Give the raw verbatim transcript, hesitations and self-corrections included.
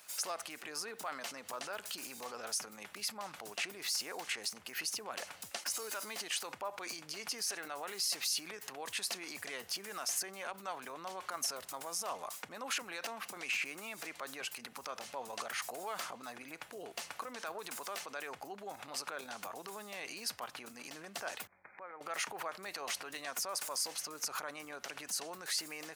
Сладкие призы, памятные подарки и благодарственные письма получили все участники фестиваля. Стоит отметить, что папы и дети соревновались в силе, творчестве и креативе на сцене обновленного концертного зала. Минувшим летом в помещении при поддержке депутата Павла Горшкова обновили пол. Кроме того, депутат подарил клубу музыкальное оборудование и спортивный инвентарь. Павел Горшков отметил, что День отца способствует сохранению традиционных семейных